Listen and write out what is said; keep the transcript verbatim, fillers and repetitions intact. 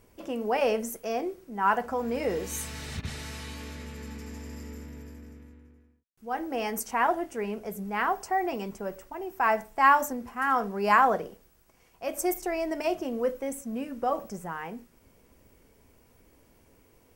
Making waves in nautical news. One man's childhood dream is now turning into a twenty-five thousand pound reality. It's history in the making with this new boat design.